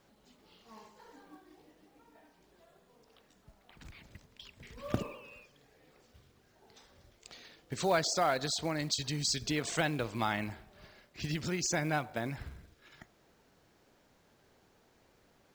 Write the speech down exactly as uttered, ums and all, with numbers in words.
Before I start, I just want to introduce a dear friend of mine. Could you please stand up, Ben?